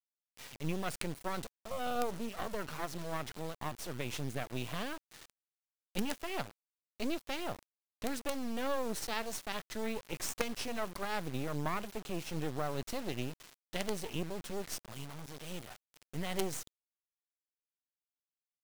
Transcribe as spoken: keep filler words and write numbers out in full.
And you must confront all the other cosmological observations that we have, and you fail. And you fail. There's been no satisfactory extension of gravity or modification to relativity that is able to explain all the data. And that is